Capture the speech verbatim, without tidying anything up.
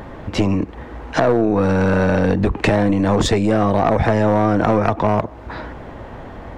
أو دكان أو سيارة أو حيوان أو عقار.